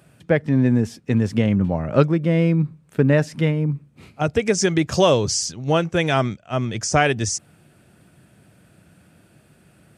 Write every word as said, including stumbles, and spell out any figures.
expecting in this in this game tomorrow? Ugly game, finesse game? I think it's going to be close. One thing I'm I'm excited to see